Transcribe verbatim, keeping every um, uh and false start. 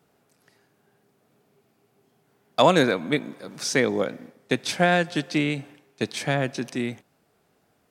I want to make, say a word. The tragedy, the tragedy